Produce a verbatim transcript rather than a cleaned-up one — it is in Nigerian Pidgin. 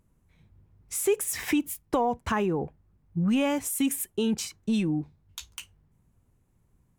six feet tall Tayo wear six inch heel.